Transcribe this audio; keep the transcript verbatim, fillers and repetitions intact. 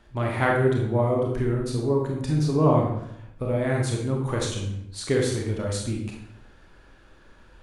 My haggard and wild appearance awoke intense alarm, but I answered no question, scarcely did I speak.